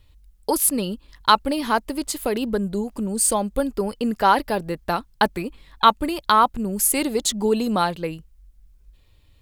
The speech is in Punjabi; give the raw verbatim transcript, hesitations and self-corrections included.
ਉਸ ਨੇ ਆਪਣੇ ਹੱਥ ਵਿੱਚ ਫੜੀ ਬੰਦੂਕ ਨੂੰ ਸੌਂਪਣ ਤੋਂ ਇਨਕਾਰ ਕਰ ਦਿੱਤਾ ਅਤੇ ਆਪਣੇ ਆਪ ਨੂੰ ਸਿਰ ਵਿੱਚ ਗੋਲੀ ਮਾਰ ਲਈ।